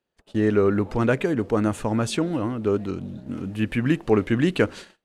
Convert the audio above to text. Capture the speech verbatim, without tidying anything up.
qui est le, le point d'accueil, le point d'information hein, de, de, du public pour le public.